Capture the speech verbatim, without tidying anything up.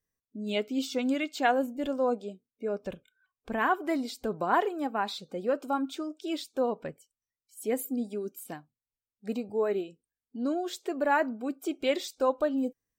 Нет, еще не рычал из берлоги. Петр: правда ли, что барыня ваша дает вам чулки штопать? Все смеются. Григорий: ну уж ты, брат, будь теперь штопальниц.